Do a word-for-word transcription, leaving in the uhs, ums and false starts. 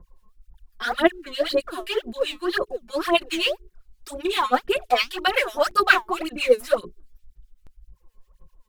আমার প্রিয় লেখকের বইগুলো উপহার দিয়ে তুমি আমাকে একেবারে হতবাক করে দিয়েছো।